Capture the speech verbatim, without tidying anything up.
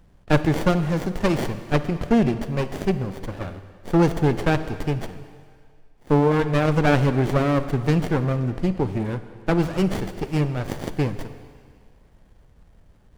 After some hesitation, I concluded to make signals to her, so as to attract attention. For, now that I had resolved to venture among the people here, I was anxious to end my suspense.